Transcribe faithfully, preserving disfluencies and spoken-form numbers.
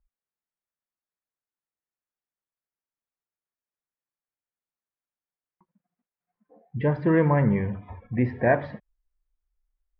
Just to remind you, these steps